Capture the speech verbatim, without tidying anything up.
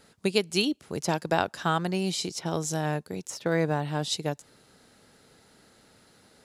We get deep. We talk about comedy. She tells a great story about how she got